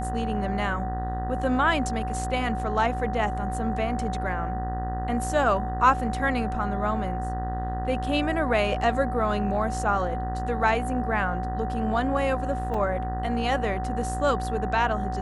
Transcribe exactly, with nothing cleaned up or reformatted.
leading them now, with a mind to make a stand for life or death on some vantage ground. And so, often turning upon the Romans, they came in array ever growing more solid, to the rising ground, looking one way over the ford, and the other to the slopes where the battle had just